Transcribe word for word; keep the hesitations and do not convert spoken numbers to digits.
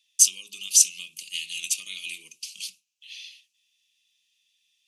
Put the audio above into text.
بس برضه نفس المبدأ يعني هنتفرج عليه برضه.